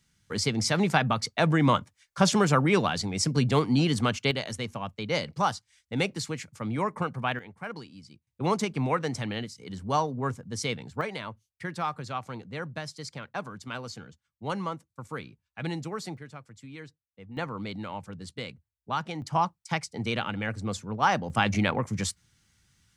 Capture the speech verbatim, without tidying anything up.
is saving seventy-five bucks every month. Customers are realizing they simply don't need as much data as they thought they did. Plus, they make the switch from your current provider incredibly easy. It won't take you more than ten minutes. It is well worth the savings. Right now, Pure Talk is offering their best discount ever to my listeners. One month for free. I've been endorsing Pure Talk for two years. They've never made an offer this big. Lock in talk, text, and data on America's most reliable five G network for just